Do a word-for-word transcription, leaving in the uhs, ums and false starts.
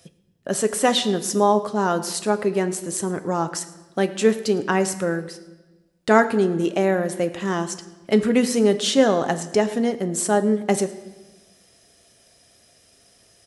A succession of small clouds struck against the summit rocks, like drifting icebergs, darkening the air as they passed, and producing a chill as definite and sudden as if